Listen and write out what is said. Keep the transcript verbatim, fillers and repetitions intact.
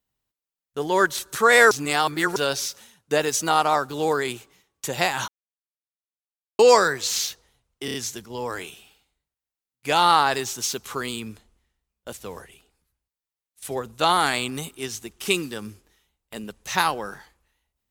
The Lord's Prayer now mirrors us that it's not our glory to have. Yours is the glory. God is the supreme authority. For thine is the kingdom and the power